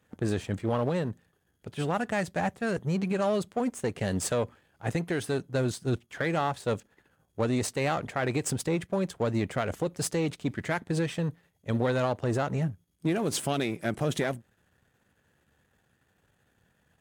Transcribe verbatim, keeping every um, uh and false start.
position if you want to win. But there's a lot of guys back there that need to get all those points they can. So I think there's the, those the trade-offs of whether you stay out and try to get some stage points, whether you try to flip the stage, keep your track position, and where that all plays out in the end. You know what's funny? And Posty, I've